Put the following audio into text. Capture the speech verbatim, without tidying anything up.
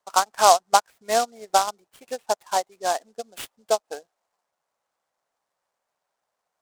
Ranka und Max Mirny waren die Titelverteidiger im gemischten Doppel.